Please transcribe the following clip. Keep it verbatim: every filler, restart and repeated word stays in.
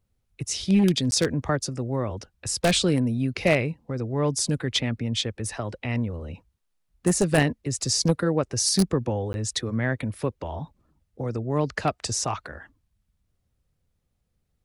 It's huge in certain parts of the world, especially in the U K, where the World Snooker Championship is held annually. This event is to snooker what the Super Bowl is to American football, or the World Cup to soccer.